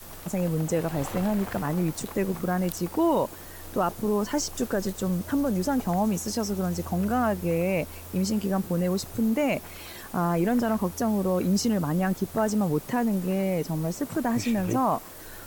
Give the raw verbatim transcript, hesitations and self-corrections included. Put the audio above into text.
상의 문제가 발생하니까 많이 위축되고 불안해지고, 또 앞으로 사십 주까지 좀 한번 유산 경험이 있으셔서 그런지 건강하게 임신 기간 보내고 싶은데, 아, 이런저런 걱정으로 임신을 마냥 기뻐하지만 못하는 게 정말 슬프다 하시면서